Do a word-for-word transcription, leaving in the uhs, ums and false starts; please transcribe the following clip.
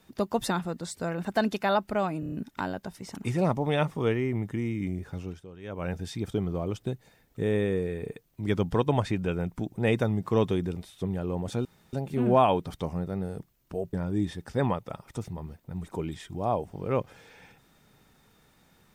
το κόψαμε αυτό το story. Θα ήταν και καλά πρώην, αλλά το αφήσαμε. Ήθελα να πω μια φοβερή μικρή χαζοϊστορία, παρένθεση, γι' αυτό είμαι εδώ άλλωστε. Ε, για το πρώτο μας ίντερνετ, που ναι, ήταν μικρό το ίντερνετ στο μυαλό μας, αλλά ήταν και mm. wow ταυτόχρονα. Ήταν πω, να δεις εκθέματα. Αυτό θυμάμαι, να μου έχει κολλήσει. Wow, φοβερό.